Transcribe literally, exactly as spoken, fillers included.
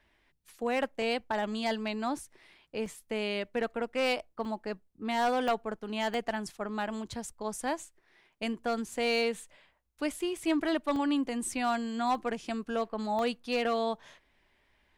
fuerte, para mí al menos, este, pero creo que como que me ha dado la oportunidad de transformar muchas cosas. Entonces, pues sí, siempre le pongo una intención, ¿no? Por ejemplo, como hoy quiero